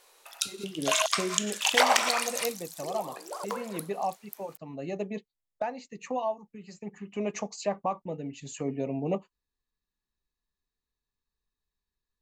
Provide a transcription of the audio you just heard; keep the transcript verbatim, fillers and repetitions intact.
Dediğim gibi sevdiğim, sevdiğimleri elbette var ama dediğim gibi bir Afrika ortamında ya da bir ben işte çoğu Avrupa ülkesinin kültürüne çok sıcak bakmadığım için söylüyorum bunu.